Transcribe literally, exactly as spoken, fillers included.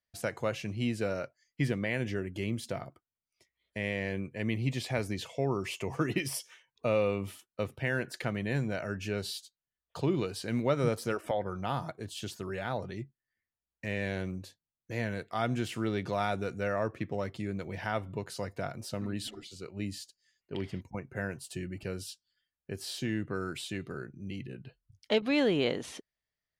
that question. He's a he's a manager at a GameStop, and I mean he just has these horror stories of of parents coming in that are just clueless, and whether that's their fault or not, it's just the reality. And man, it, I'm just really glad that there are people like you and that we have books like that and some resources at least that we can point parents to, because it's super, super needed. It really is.